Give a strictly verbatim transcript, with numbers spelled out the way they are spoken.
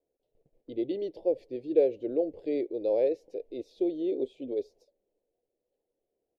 Il est limitrophe des villages de Lompré au nord-est et Soyers au sud-ouest.